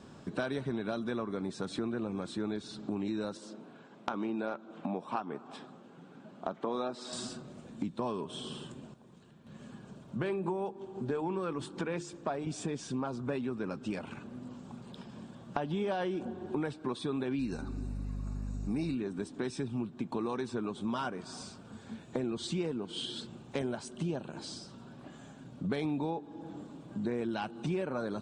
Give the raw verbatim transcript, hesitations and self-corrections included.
Secretaria General de la Organización de las Naciones Unidas, Amina Mohamed. A todas y todos. Vengo de uno de los tres países más bellos de la Tierra. Allí hay una explosión de vida, miles de especies multicolores en los mares, en los cielos, en las tierras. Vengo de la tierra de las